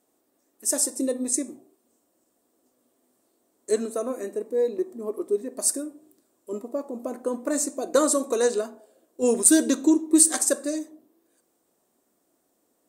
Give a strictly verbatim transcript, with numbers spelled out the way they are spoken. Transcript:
Et ça, c'est inadmissible. Et nous allons interpeller les plus hautes autorités parce qu'on ne peut pas comprendre qu'un principal dans un collège là, aux heures de cours, puisse accepter